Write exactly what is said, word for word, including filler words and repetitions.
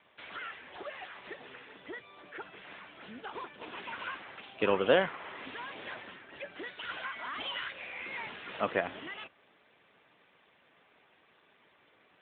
Get over there. Okay.